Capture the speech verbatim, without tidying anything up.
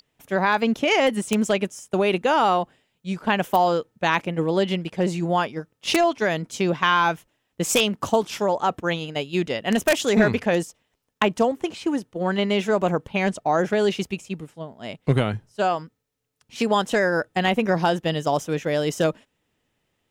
after having kids, it seems like it's the way to go. You kind of fall back into religion because you want your children to have the same cultural upbringing that you did. And especially her, hmm. because I don't think she was born in Israel, but her parents are Israeli. She speaks Hebrew fluently. Okay. So she wants her, and I think her husband is also Israeli. So